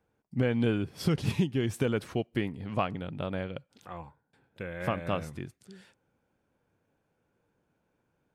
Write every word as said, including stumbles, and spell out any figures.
Men nu så ligger istället shoppingvagnen där nere. Ja, det är fantastiskt.